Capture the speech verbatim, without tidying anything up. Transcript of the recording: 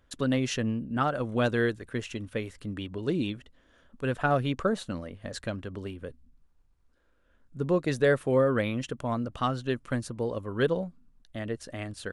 explanation not of whether the Christian faith can be believed, but of how he personally has come to believe it. The book is therefore arranged upon the positive principle of a riddle and its answer.